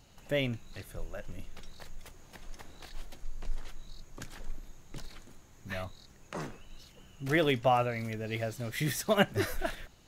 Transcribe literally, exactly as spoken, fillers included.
Fine, if he'll let me. No. Really bothering me that he has no shoes on.